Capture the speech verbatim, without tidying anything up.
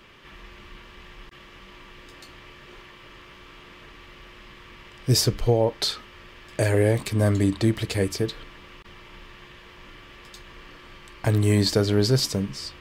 This support area can then be duplicated and used as a resistance.